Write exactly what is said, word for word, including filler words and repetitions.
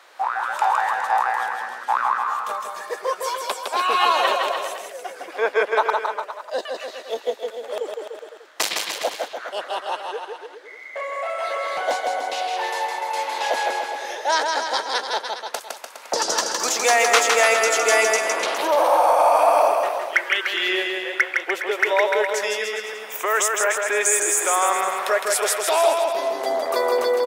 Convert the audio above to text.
Gucci gang, Gucci gang, Gucci gang. You're Mickey with the vlogger team. First practice is done. Practice was done.